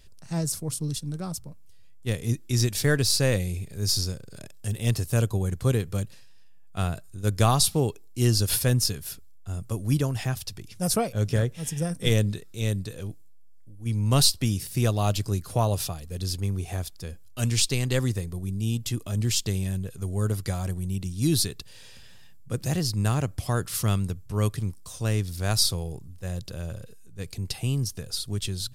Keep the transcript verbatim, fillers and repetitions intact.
as for Solution the Gospel. Yeah, is it fair to say, this is a, an antithetical way to put it, but uh, the gospel is offensive, uh, but we don't have to be. That's right. Okay? That's exactly. And and uh, we must be theologically qualified. That doesn't mean we have to understand everything, but we need to understand the Word of God and we need to use it. But that is not apart from the broken clay vessel that uh, that contains this, which is